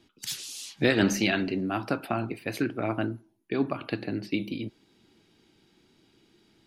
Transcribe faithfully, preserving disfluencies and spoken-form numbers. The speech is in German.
Während sie an den Marterpfahl gefesselt waren, beobachteten sie die